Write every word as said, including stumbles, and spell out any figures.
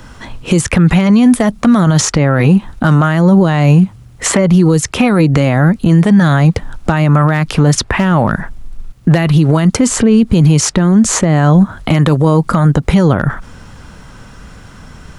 His companions at the monastery, a mile away, said he was carried there in the night by a miraculous power, that he went to sleep in his stone cell and awoke on the pillar.